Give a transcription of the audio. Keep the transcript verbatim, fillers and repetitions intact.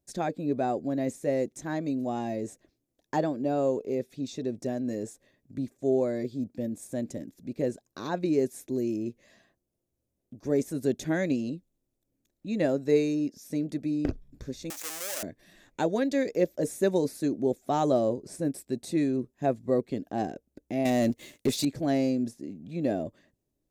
was talking about when I said timing-wise, I don't know if he should have done this before he'd been sentenced, because obviously Grace's attorney, you know, they seem to be pushing for more. I wonder if a civil suit will follow since the two have broken up, and if she claims, you know,